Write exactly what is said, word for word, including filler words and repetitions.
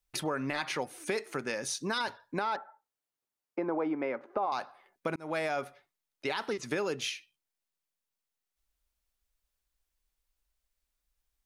were a natural fit for this. Not, not in the way you may have thought, but in the way of the Athletes Village